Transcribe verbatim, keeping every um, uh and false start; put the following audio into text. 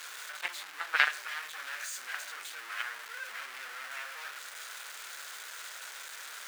Next semester, so now